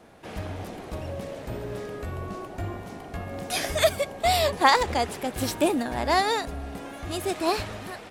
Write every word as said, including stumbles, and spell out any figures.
歯カチカチしてんの笑う。見せて。